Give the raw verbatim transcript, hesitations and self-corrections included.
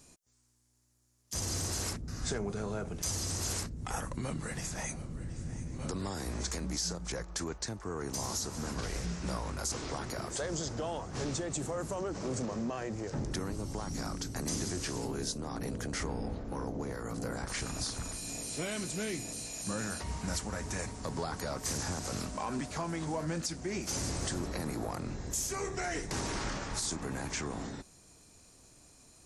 Sam, what the hell happened? I don't remember anything. The mind can be subject to a temporary loss of memory known as a blackout. Sam's just gone. Any chance you've heard from him? I'm losing my mind here. During a blackout, an individual is not in control or aware of their actions. Sam, it's me. Murder, and that's what I did. A blackout can happen. I'm becoming who I'm meant to be. To anyone. Shoot me! Supernatural.